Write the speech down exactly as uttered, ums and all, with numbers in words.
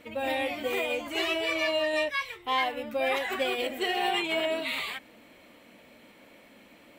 birthday to you. Happy birthday to you.